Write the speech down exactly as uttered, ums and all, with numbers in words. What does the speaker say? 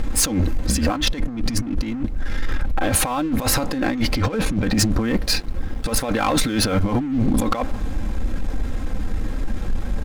So, sich anstecken mit diesen Ideen, erfahren, was hat denn eigentlich geholfen bei diesem Projekt, was war der Auslöser, warum gab